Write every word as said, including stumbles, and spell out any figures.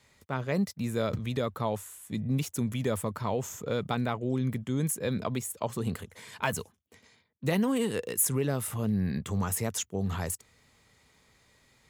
transparent, dieser Wiederkauf, nicht zum Wiederverkauf, äh, Banderolen-Gedöns, ähm, ob ich es auch so hinkriege. Also, der neue Thriller von Thomas Herzsprung heißt